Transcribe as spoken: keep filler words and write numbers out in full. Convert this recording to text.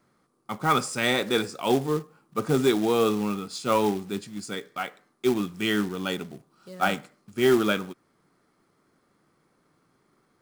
I'm kind of sad that it's over because it was one of the shows that you could say, like, it was very relatable. Yeah. Like, very relatable.